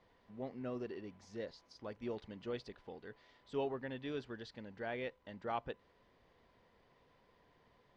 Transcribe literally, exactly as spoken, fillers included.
won't know that it exists, like the Ultimate Joystick folder. So what we're going to do is we're just going to drag it and drop it